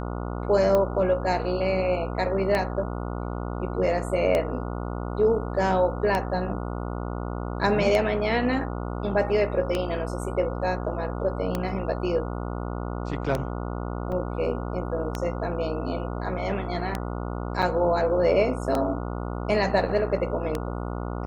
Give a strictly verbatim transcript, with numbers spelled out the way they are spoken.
puedo colocarle carbohidratos y pudiera ser yuca o plátano. A media mañana un batido de proteína. No sé si te gusta tomar proteínas en batido. Sí, claro. Ok, entonces también en, a media mañana hago algo de eso. En la tarde lo que te comento.